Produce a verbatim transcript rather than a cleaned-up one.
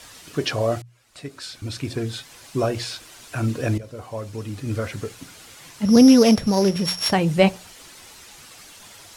which are ticks, mosquitoes, lice, and any other hard-bodied invertebrate. And when you entomologists say vac